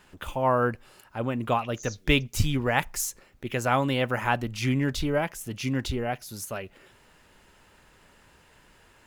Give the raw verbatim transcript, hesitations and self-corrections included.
card. I went and got like the big T-Rex because I only ever had the junior T-Rex. The junior T-Rex was like